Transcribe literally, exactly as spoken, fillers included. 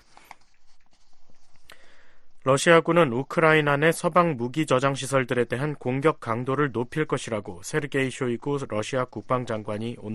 러시아군은 우크라이나 내 서방 무기 저장 시설들에 대한 공격 강도를 높일 것이라고 세르게이 쇼이구 러시아 국방장관이